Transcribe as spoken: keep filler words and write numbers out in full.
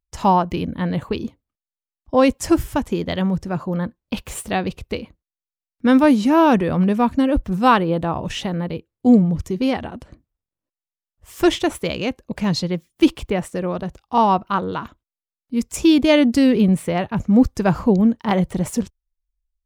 ta din energi. Och i tuffa tider är motivationen extra viktig. Men vad gör du om du vaknar upp varje dag och känner dig omotiverad? Första steget, och kanske det viktigaste rådet av alla. Ju tidigare du inser att motivation är ett resultat